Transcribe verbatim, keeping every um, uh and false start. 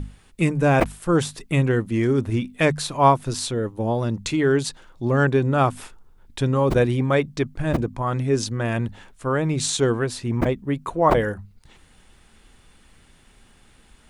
In that first interview, the ex-officer volunteers learned enough to know that he might depend upon his men for any service he might require.